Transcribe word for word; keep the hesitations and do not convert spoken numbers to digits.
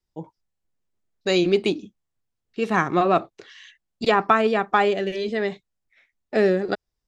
ในมิติที่สามว่าแบบอย่าไปอย่าไปอะไรอย่างนี้ใช่ไหมเออ